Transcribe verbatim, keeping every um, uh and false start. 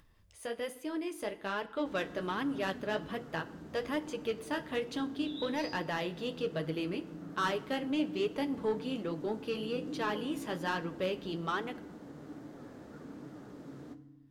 सदस्यों ने सरकार को वर्तमान यात्रा भत्ता तथा चिकित्सा खर्चों की पुनर्अदायगी के बदले में आयकर में वेतनभोगी लोगों के लिए चालीस हजार रुपये की मानक